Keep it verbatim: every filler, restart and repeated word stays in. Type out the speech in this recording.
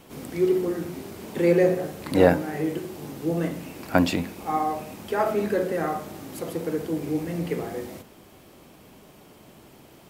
Beautiful trailer है married women. हाँ जी, आ, क्या फील करते हैं आप? सबसे पहले तो वुमेन के बारे में